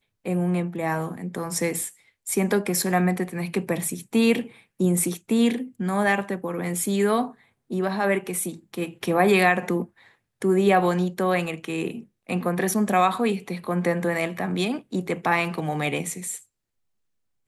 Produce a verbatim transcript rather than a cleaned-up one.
en un empleado. Entonces, siento que solamente tenés que persistir, insistir, no darte por vencido y vas a ver que sí, que, que va a llegar tu, tu día bonito en el que encontres un trabajo y estés contento en él también y te paguen como mereces.